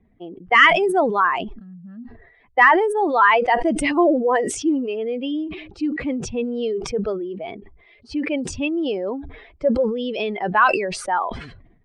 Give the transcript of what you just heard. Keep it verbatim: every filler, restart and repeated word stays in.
That is a lie. Mm-hmm. That is a lie that the devil wants humanity to continue to believe in, to continue to believe in about yourself.